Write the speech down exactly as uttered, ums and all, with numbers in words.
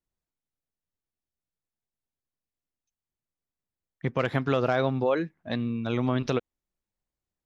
Y por ejemplo, Dragon Ball, en algún momento lo...